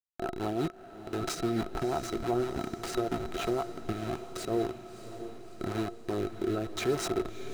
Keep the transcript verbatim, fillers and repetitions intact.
Well, I see classic violin, sudden shock in my soul, like electricity.